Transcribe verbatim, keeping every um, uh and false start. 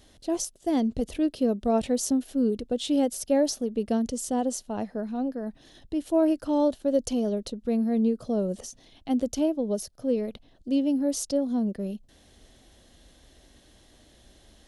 Just then Petruchio brought her some food, but she had scarcely begun to satisfy her hunger before he called for the tailor to bring her new clothes, and the table was cleared, leaving her still hungry.